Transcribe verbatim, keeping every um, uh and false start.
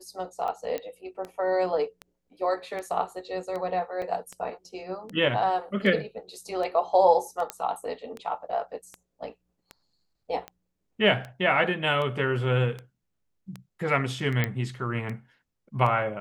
smoked sausage. If you prefer like Yorkshire sausages or whatever, that's fine too. Yeah. Um, okay. You could even just do like a whole smoked sausage and chop it up. It's like, yeah. Yeah. Yeah. I didn't know if there's a, because I'm assuming he's Korean by